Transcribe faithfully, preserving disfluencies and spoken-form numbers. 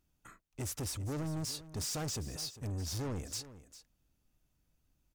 It's this willingness, decisiveness, and resilience